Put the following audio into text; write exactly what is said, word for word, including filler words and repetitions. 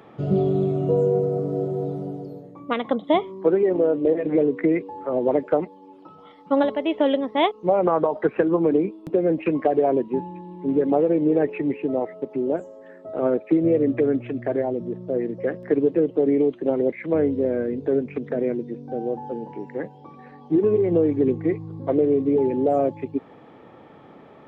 வணக்கம் சார். புதிய நேயர்களுக்கு வணக்கம். உங்களை பத்தி சொல்லுங்க சார். நான் டாக்டர் செல்வமணி, இன்டர்வென்ஷன் கார்டியாலஜிஸ்ட். இங்க மதுரை மீனாட்சி மிஷன் ஹாஸ்பிட்டல்ல சீனியர் இன்டர்வென்ஷன் கார்டியாலஜிஸ்டா இருக்கேன். கிட்டத்தட்ட இப்போ ஒரு இருபத்தி நாலு வருஷமா இங்க இன்டர்வென்ஷன் கார்டியாலஜிஸ்டா ஒர்க் பண்ணிட்டு இருக்கேன். இருதய நோய்களுக்கு பண்ண வேண்டிய எல்லா சிகிச்சை